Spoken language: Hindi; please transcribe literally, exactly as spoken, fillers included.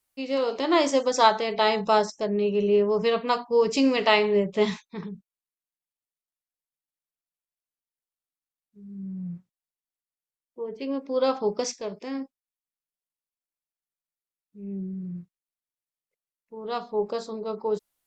टीचर होते हैं ना, ऐसे बस आते हैं टाइम पास करने के लिए, वो फिर अपना कोचिंग में टाइम देते हैं। हम्म, कोचिंग में पूरा फोकस करते हैं। हम्म, पूरा फोकस उनका कोच